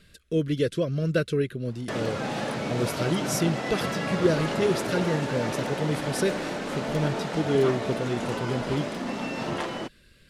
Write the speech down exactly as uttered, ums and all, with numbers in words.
obligatoire, mandatory comme on dit euh, en Australie. C'est une particularité australienne quand même. Ça, quand on est français, il faut prendre un petit peu de... Quand on, est, quand on vient de pays,